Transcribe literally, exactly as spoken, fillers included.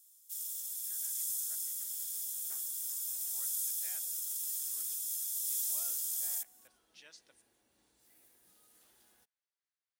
Just the